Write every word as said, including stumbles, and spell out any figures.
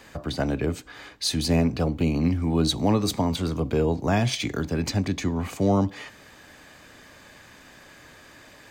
Representative Suzanne Delbene, who was one of the sponsors of a bill last year that attempted to reform